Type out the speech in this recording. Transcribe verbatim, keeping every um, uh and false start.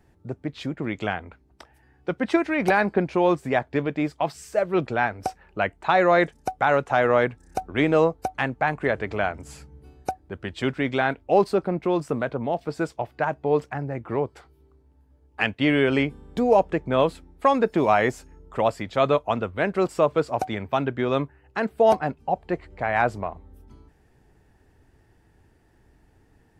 the pituitary gland. The pituitary gland controls the activities of several glands like thyroid, parathyroid, renal, and pancreatic glands. The pituitary gland also controls the metamorphosis of tadpoles and their growth. Anteriorly, two optic nerves from the two eyes cross each other on the ventral surface of the infundibulum and form an optic chiasma.